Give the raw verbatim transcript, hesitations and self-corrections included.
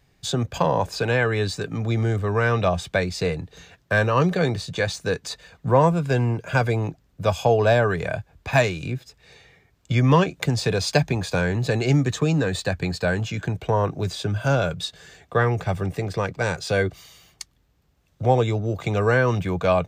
some paths and areas that we move around our space in. And I'm going to suggest that rather than having the whole area paved, you might consider stepping stones, and in between those stepping stones you can plant with some herbs, ground cover and things like that. So while you're walking around your garden,